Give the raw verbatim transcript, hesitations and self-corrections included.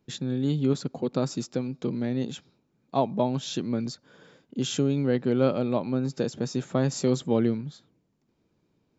additionally use a quota system to manage outbound shipments issuing regular allotments that specify sales volumes